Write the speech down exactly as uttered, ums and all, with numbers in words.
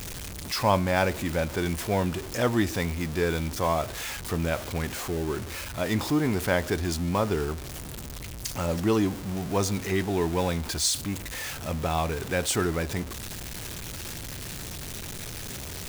traumatic event that informed everything he did and thought from that point forward, uh, including the fact that his mother uh, really w wasn't able or willing to speak about it. That sort of, I think,